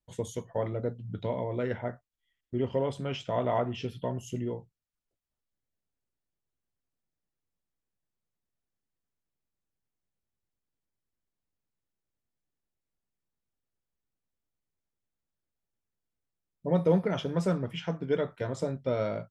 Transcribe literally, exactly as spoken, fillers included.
رخصة الصبح ولا اجدد بطاقه ولا اي حاجه. يقول لي خلاص ماشي تعالى عادي شيفت بتاع نص اليوم. طبعا انت ممكن عشان مثلا ما فيش حد غيرك، يعني مثلا انت